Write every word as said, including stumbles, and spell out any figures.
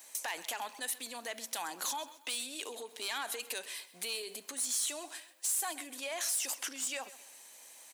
Espagne, quarante-neuf millions d'habitants, un grand pays européen avec des, des positions singulières sur plusieurs